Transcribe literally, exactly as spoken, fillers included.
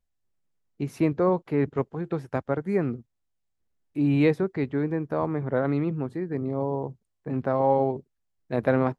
y siento que el propósito se está perdiendo. Y eso que yo he intentado mejorar a mí mismo, sí, he tenido, he intentado levantarme más